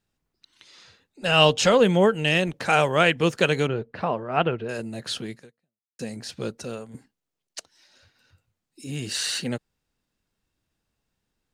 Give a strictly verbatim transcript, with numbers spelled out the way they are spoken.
Now, Charlie Morton and Kyle Wright both got to go to Colorado to end next week. Things, but um, eesh, you know.